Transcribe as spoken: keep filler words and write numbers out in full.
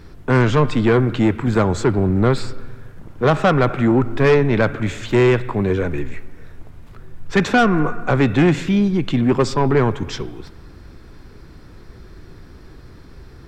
Un gentilhomme qui épousa en secondes noces la femme la plus hautaine et la plus fière qu'on ait jamais vue. Cette femme avait deux filles qui lui ressemblaient en toutes choses.